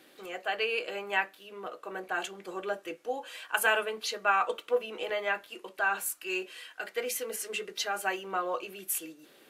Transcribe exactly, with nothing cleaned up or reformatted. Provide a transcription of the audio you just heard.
tady nějakým komentářům tohohle typu a zároveň třeba odpovím i na nějaké otázky, které si myslím, že by třeba zajímalo i víc lidí.